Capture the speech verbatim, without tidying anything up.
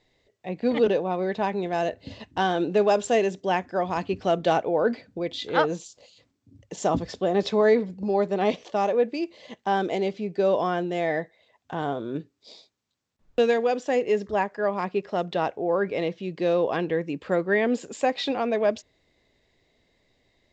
I Googled it while we were talking about it. Um, the website is black girl hockey club dot org, which oh. is self-explanatory more than I thought it would be. Um, and if you go on there, um, so their website is black girl hockey club dot org. And if you go under the programs section on their website,